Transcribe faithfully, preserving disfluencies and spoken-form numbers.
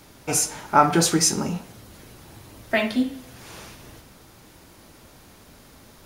Um, just recently. Frankie?